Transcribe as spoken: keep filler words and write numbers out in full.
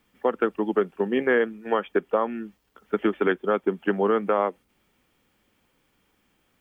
Foarte plăcut pentru mine, nu mă așteptam să fiu selecționat în primul rând, dar